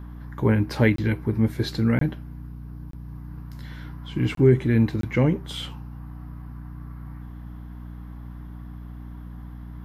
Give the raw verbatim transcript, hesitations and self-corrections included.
go in and tidy it up with Mephiston Red. So just work it into the joints.